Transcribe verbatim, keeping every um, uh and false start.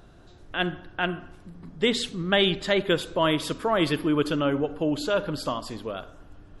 And and this may take us by surprise if we were to know what Paul's circumstances were.